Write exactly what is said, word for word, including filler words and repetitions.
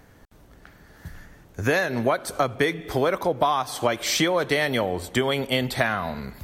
Then what's a big political boss like Sheila Daniels doing in town?